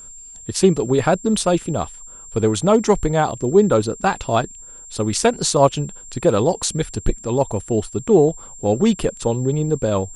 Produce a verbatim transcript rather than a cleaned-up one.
It seemed that we had them safe enough, for there was no dropping out of the windows at that height, so we sent the sergeant to get a locksmith to pick the lock or force the door, while we kept on ringing the bell.